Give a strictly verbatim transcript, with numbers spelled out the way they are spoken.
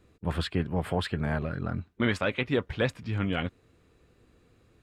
hvor, forskel, hvor forskellen er eller eller andet. Men hvis der ikke rigtig er plads til de her nuancer,